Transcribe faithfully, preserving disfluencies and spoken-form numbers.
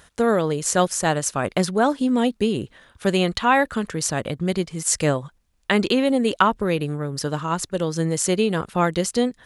thoroughly self-satisfied as well he might be, for the entire countryside admitted his skill. And even in the operating rooms of the hospitals in the city not far distant,